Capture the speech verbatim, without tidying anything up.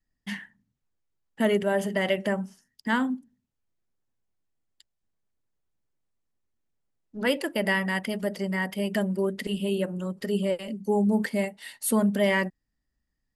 हरिद्वार से डायरेक्ट हम। हाँ, वही तो, केदारनाथ है, बद्रीनाथ है, गंगोत्री है, यमुनोत्री है, गोमुख है, सोनप्रयाग